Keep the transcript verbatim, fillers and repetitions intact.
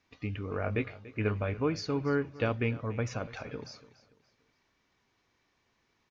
into Arabic, either by voice-over, dubbing, or by subtitles.